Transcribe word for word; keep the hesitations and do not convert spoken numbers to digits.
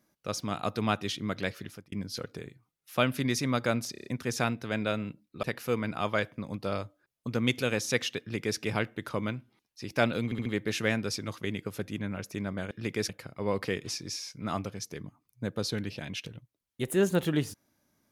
dass man automatisch immer gleich viel verdienen sollte. Vor allem finde ich es immer ganz interessant, wenn dann Tech-Firmen arbeiten und ein und ein mittleres sechsstelliges Gehalt bekommen, sich dann irgendwie beschweren, dass sie noch weniger verdienen als die in Amerika. Aber okay, es ist ein anderes Thema, eine persönliche Einstellung. Jetzt ist es natürlich